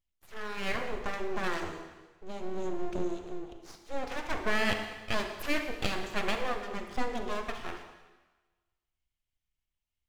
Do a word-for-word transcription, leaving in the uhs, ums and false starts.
แล้วตอนบ่ายเย็นเย็นดีคือถ้าเกิดว่าไอ้ค่าฝึกงานสามารถลงมาบนเครื่องบินได้ปะคะ